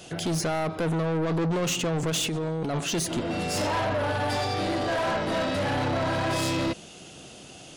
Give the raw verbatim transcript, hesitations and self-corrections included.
I za pewną łagodnością właściwą nam wszystkim.